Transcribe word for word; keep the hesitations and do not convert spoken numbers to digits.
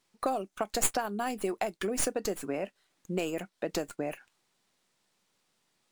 Gol Protestannaidd yw Eglwys y Bedyddwyr neu'r Bedyddwyr.